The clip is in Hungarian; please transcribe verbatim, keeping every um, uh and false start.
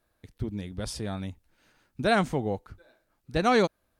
tudnék beszélni. De nem fogok. De nagyon